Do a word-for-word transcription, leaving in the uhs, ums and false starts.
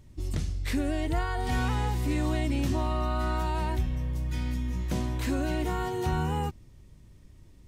Could I love you anymore?